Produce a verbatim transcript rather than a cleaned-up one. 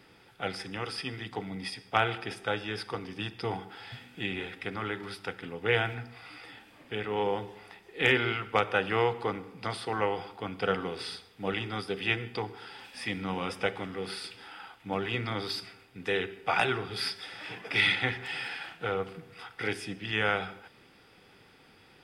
al señor síndico municipal que está allí escondidito y que no le gusta que lo vean, pero él batalló con, no solo contra los molinos de viento, sino hasta con los molinos de palos que uh, recibía